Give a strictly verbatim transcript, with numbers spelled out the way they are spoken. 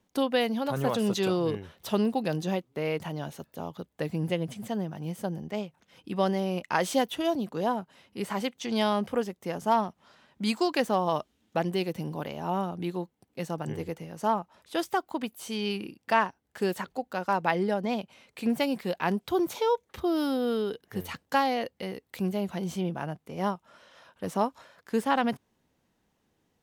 베토벤 현악사중주 음. 전곡 연주할 때 다녀왔었죠. 그때 굉장히 칭찬을 많이 했었는데 이번에 아시아 초연이고요. 이 사십 주년 프로젝트여서 미국에서 만들게 된 거래요. 미국에서 만들게 음. 되어서 쇼스타코비치가 그 작곡가가 말년에 굉장히 그 안톤 체호프 그 음. 작가에 굉장히 관심이 많았대요. 그래서 그 사람의